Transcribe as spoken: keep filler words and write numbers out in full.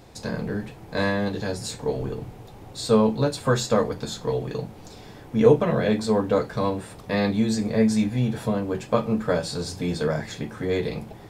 standard, and it has the scroll wheel. So let's first start with the scroll wheel. We open our exorg dot conf and using exev to find which button presses these are actually creating.